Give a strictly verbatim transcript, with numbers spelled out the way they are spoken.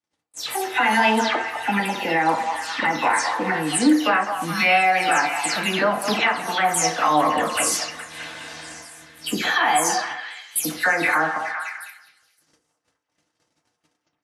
And finally, I'm going to get out my blacks. We're going to use blacks, very blacks, because we don't, we can't blend this all over the place. Because it's very powerful.